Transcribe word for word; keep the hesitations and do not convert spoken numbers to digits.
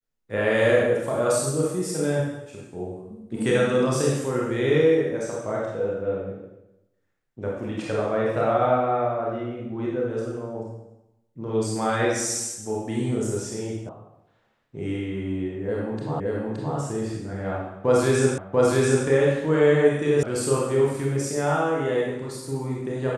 É, fa- é assunto do ofício, né? Tipo, e querendo ou não, se a gente for ver, essa parte da, da, da política, ela vai estar ali imbuída mesmo no, nos mais bobinhos, assim, e tal. E é muito massa isso, na real. Tipo, às vezes, às vezes até, tipo, é interessante. A pessoa vê o filme assim, ah, e aí depois tu entende a